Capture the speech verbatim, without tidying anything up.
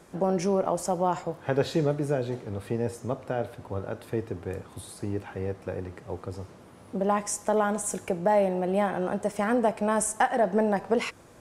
بونجور او صباحو. هذا الشيء ما بيزعجك انه في ناس ما بتعرفك وهالقد فايته بخصوصيه الحياه لإلك او كذا؟ بالعكس، طلع نص الكبايه المليان انه انت في عندك ناس اقرب منك بالحياه